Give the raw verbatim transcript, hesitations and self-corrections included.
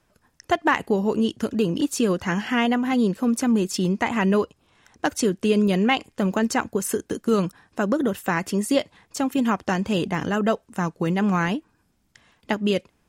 Thất bại của Hội nghị Thượng đỉnh Mỹ-Triều tháng hai năm hai nghìn không trăm mười chín tại Hà Nội. Bắc Triều Tiên nhấn mạnh tầm quan trọng của sự tự cường và bước đột phá chính diện trong phiên họp toàn thể Đảng Lao động vào cuối năm ngoái. Đặc biệt,